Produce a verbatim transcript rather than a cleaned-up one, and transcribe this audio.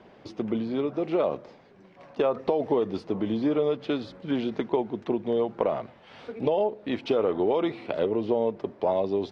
Стабилизира държавата. Тя толкова е дестабилизирана, че виждате колко трудно я оправяме. Но и вчера говорих, еврозоната, плана за